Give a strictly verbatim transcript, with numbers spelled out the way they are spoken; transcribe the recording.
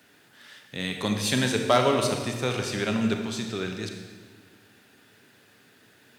Eh, condiciones de pago: los artistas recibirán un depósito del diez